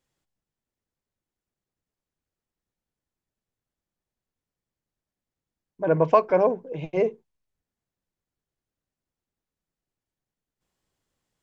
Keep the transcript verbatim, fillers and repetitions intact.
ما انا بفكر اهو ايه.